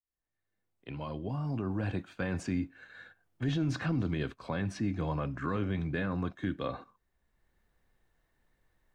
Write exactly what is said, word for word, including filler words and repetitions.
In my wild erratic fancy, visions come to me of Clancy gone a droving down the Cooper.